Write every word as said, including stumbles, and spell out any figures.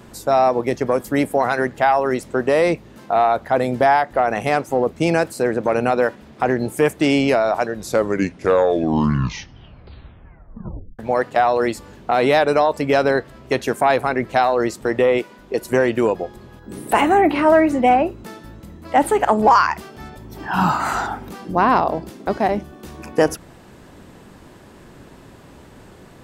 Uh, will get you about three, four hundred calories per day. Uh, cutting back on a handful of peanuts, there's about another one hundred fifty, uh, one hundred seventy calories. More calories. Uh, you add it all together, get your five hundred calories per day. It's very doable. five hundred calories a day? That's like a lot. Oh, wow. Okay. That's